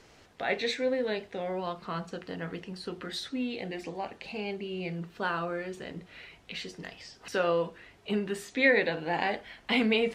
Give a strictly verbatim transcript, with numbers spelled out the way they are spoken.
But I just really like the overall concept, and everything's super sweet, and there's a lot of candy and flowers, and it's just nice. So in the spirit of that, I made